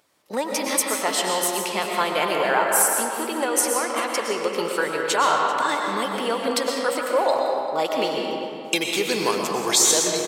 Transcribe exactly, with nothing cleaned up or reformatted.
LinkedIn has professionals you can't find anywhere else, including those who aren't actively looking for a new job, but might be open to the perfect role, like me. In a given month, over seventy